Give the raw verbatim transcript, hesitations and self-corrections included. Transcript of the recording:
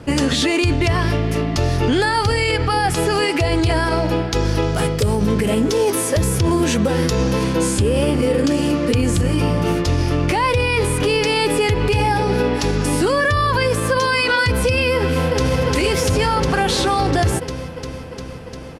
Их же ребят на выпас выгонял. Потом граница, служба, северный призыв. Карельский ветер пел суровый свой мотив. Ты все прошел до